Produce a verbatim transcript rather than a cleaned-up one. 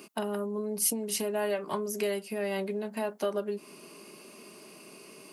Ee, bunun için bir şeyler yapmamız gerekiyor. Yani günlük hayatta alabil